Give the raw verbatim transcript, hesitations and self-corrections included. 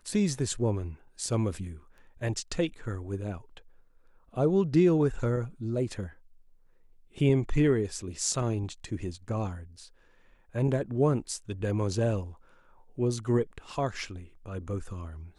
Seize this woman, some of you, and take her without. I will deal with her later." He imperiously signed to his guards, and at once the demoiselle was gripped harshly by both arms.